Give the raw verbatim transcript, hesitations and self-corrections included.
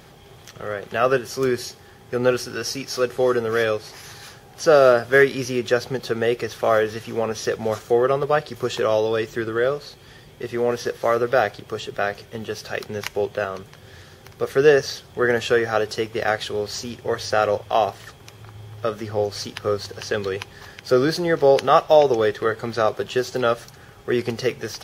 Alright, now that it's loose, you'll notice that the seat slid forward in the rails. It's a very easy adjustment to make as far as if you want to sit more forward on the bike, you push it all the way through the rails. If you want to sit farther back, you push it back and just tighten this bolt down. But for this, we're going to show you how to take the actual seat or saddle off of the whole seat post assembly. So loosen your bolt, not all the way to where it comes out, but just enough where you can take this